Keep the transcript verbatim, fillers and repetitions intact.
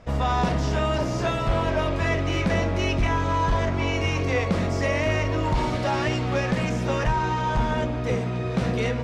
Faccio solo per dimenticarmi di te, seduta in quel ristorante che